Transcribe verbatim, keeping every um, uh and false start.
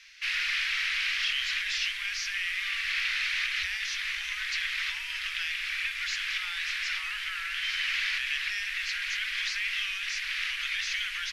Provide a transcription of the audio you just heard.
She's Miss U S A. The cash awards and all the magnificent prizes are hers. And ahead is her trip to Saint Louis for the Miss Universe